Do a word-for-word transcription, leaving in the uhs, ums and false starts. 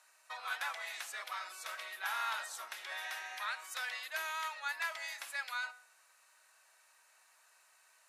Mwana wise wansolila somile. Wansolilo mwana wise wan.